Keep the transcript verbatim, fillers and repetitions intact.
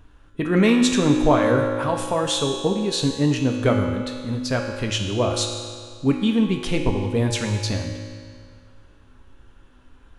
It remains to inquire how far so odious an engine of government, in its application to us, would even be capable of answering its end.